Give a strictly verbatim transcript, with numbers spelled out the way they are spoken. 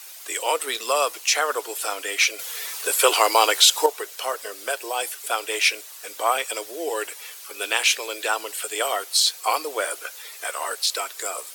the Audrey Love Charitable Foundation, the Philharmonic's corporate partner MetLife Foundation, and buy an award from the National Endowment for the Arts on the web at arts dot gov.